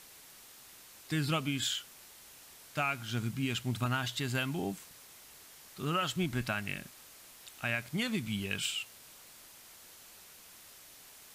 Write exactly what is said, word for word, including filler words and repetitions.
ty zrobisz tak, że wybijesz mu dwanaście zębów, to zadasz mi pytanie, a jak nie wybijesz,